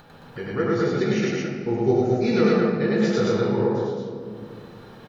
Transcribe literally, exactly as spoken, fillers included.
a representation of both inner and external worlds.